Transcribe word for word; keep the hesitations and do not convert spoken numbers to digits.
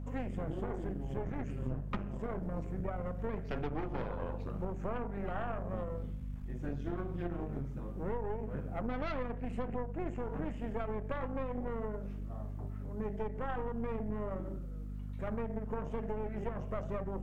Oui, ça, ça c'est, c'est juste. Ça, je m'en suis bien rappelé. Celle de Beaufort, alors ça. Beaufort, Villars. Euh... Et ça se joue au violon comme ça. Oui, oui. Ouais. Ah, maintenant, et puis c'est au plus, au plus, ils n'avaient pas le même. Euh, on n'était pas le même. Euh, quand même, le conseil de révision se passait à Beaufort.